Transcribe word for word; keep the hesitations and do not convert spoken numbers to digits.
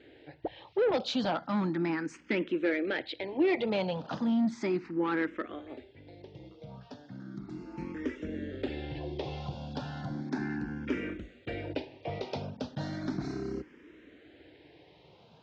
We will choose our own demands, thank you very much, and we're demanding clean, safe water for all.